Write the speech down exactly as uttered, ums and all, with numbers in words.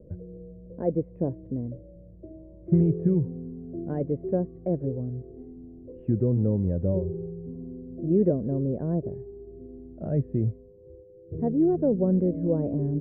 I distrust men. Me too. I distrust everyone. You don't know me at all. You don't know me either. I see. Have you ever wondered who I am?